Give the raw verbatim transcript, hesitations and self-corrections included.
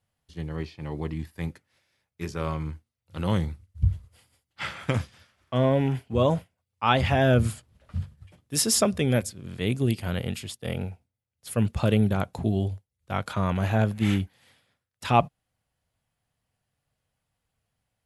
generation, or what do you think is um annoying? um. Well, I have. This is something that's vaguely kind of interesting. It's from putting dot cool dot com. I have the top